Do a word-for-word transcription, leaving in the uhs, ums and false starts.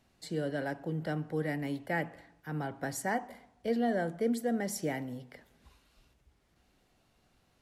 de la contemporaneïtat amb el passat és la del temps de Messiànic.